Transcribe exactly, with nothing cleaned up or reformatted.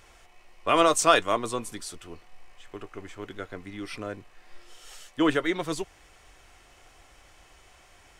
War mir noch Zeit, war mir sonst nichts zu tun. Ich wollte doch, glaube ich, heute gar kein Video schneiden. Jo, ich habe eben mal versucht...